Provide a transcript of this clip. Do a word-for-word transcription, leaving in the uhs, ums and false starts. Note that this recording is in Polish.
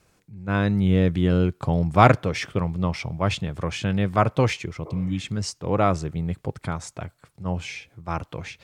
na niewielką wartość, którą wnoszą. Właśnie wnoszenie wartości. Już o tym mówiliśmy sto razy w innych podcastach. Wnoś wartość.